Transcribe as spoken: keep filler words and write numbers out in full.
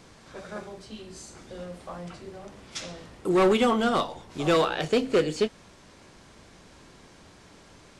Are herbal teas uh, fine too, though? Or? Well, we don't know. You know, I think that it's